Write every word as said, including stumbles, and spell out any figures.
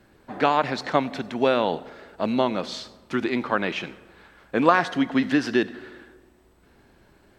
God has come to dwell among us through the incarnation. And last week we visited